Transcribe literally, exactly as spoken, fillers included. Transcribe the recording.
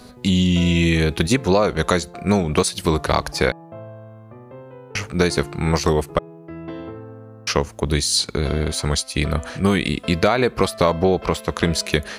І тоді була якась, ну, досить велика акція. Десь я, можливо, впевнений, йшов кудись е, самостійно. Ну і, і далі просто або просто кримські